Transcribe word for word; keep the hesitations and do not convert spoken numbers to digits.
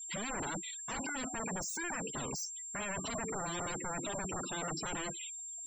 However, I kind of think of a similar case where a Republican lawmaker, a Republican commentator,